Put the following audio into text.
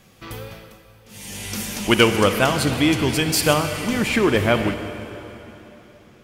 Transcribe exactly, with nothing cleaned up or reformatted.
With over a thousand vehicles in stock, we're sure to have what